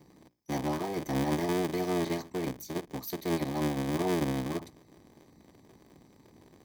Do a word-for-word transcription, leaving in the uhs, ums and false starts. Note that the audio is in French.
La parole est à Madame Bérengère Poletti, pour soutenir l'amendement numéro